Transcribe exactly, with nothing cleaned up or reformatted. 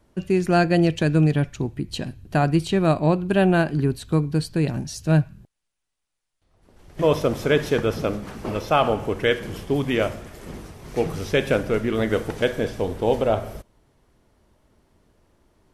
Izlaganje Čedomira Čupića, Tadićeva odbrana ljudskog dostojanstva. Imao sam sreće da sam na samom početku studija, koliko se sećam, to je bilo negde oko petnaestog oktobra,